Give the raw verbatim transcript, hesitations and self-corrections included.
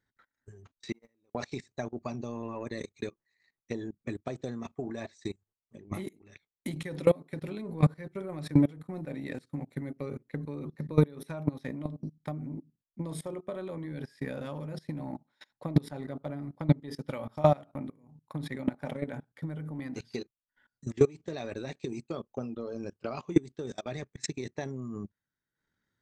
Sí, el lenguaje que se está ocupando ahora es, creo, el, el Python es el más popular, sí, el más ¿Y, popular. ¿y qué otro, qué otro lenguaje de programación me recomendarías? Como que, me pod- que, pod- que podría usar, no sé, no, tam- no solo para la universidad ahora, sino cuando salga para, cuando empiece a trabajar, cuando consiga una carrera. ¿Qué me Es recomiendas? que yo he visto, la verdad es que he visto, cuando en el trabajo yo he visto a varias veces que están